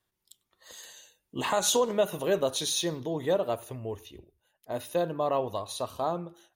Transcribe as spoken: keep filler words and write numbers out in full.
Lḥaṣun, ma tebɣiḍ ad tissineḍ ugar ɣef tmurt-iw, a-t-an mi ara awḍeɣ s axxam